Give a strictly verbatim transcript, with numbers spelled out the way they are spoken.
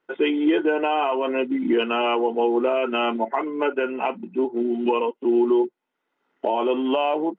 سيدنا ونبينا ومولانا محمدا عبده ورسوله قال الله